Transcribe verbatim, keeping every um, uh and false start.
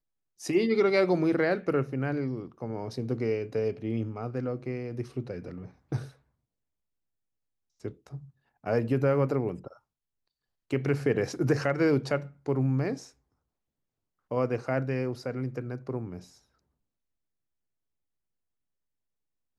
Sí, yo creo que es algo muy real, pero al final como siento que te deprimís más de lo que disfrutáis tal vez, ¿cierto? A ver, yo te hago otra pregunta. ¿Qué prefieres? ¿Dejar de duchar por un mes o dejar de usar el internet por un mes?